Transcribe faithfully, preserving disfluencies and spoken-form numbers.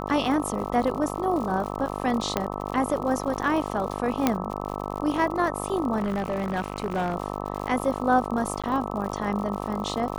I answered that it was no love but friendship, as it was what I felt for him. We had not seen one another enough to love, as if love must have more time than friendship.